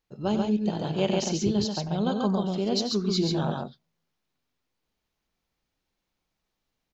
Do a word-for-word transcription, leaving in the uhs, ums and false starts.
Va lluitar a la Guerra Civil Espanyola com a alferes provisional.